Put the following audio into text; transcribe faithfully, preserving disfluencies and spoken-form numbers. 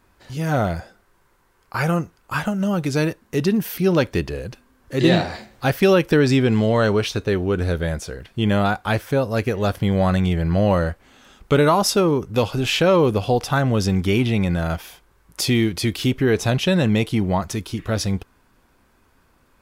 Yeah. I don't I don't know, because I it didn't feel like they did. It didn't, yeah. I feel like there was even more I wish that they would have answered. You know, I, I felt like it left me wanting even more. But it also, the, the show the whole time was engaging enough to to keep your attention and make you want to keep pressing